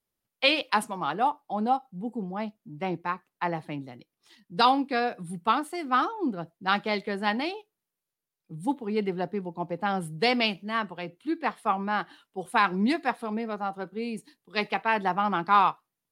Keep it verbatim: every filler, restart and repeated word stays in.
Et à ce moment-là, on a beaucoup moins d'impact à la fin de l'année. Donc, euh, vous pensez vendre dans quelques années? Vous pourriez développer vos compétences dès maintenant pour être plus performant, pour faire mieux performer votre entreprise, pour être capable de la vendre encore